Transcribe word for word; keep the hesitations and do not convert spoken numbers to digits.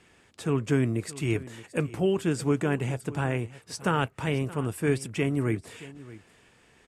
till June next year. Importers were going to have to pay, start paying from the first of January.